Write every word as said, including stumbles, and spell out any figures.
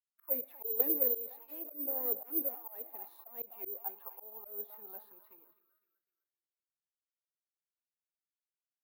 Preach for wind release even more abundant life inside you and to all those who listen to you.